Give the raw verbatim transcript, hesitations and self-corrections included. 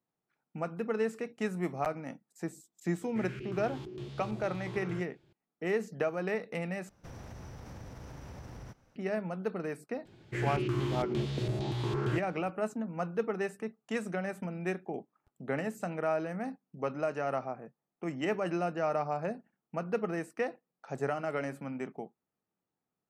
मध्य प्रदेश के किस विभाग ने शिशु मृत्यु दर कम करने के लिए S double A N S किया है? मध्य प्रदेश के स्वास्थ्य विभाग ने। यह अगला प्रश्न, मध्य प्रदेश के किस गणेश मंदिर को गणेश संग्रहालय में बदला जा रहा है? तो यह बदला जा रहा है मध्य प्रदेश के खजराना गणेश मंदिर को।